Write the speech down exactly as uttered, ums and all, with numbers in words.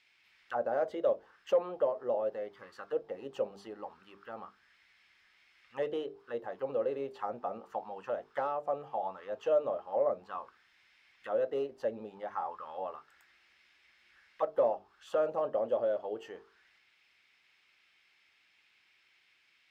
但係大家知道，中國內地其實都幾重視農業㗎嘛。呢啲你提供到呢啲產品服務出嚟，加分項嚟嘅，將來可能就有一啲正面嘅效果㗎啦。不過商湯講咗佢嘅好處，